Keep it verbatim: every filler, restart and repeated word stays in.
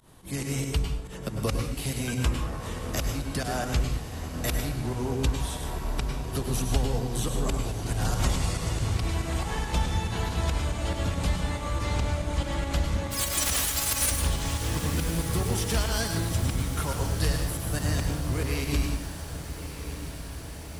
But he came, and he died, and he rose. Those walls are all now. Remember those giants we called death and grave.